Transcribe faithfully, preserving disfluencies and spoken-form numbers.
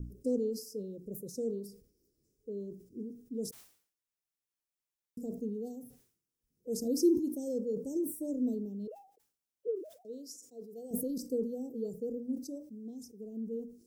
actores, eh, profesores, eh, los esta actividad, os habéis implicado de tal forma y manera que habéis ayudado a hacer historia y a hacer mucho más grande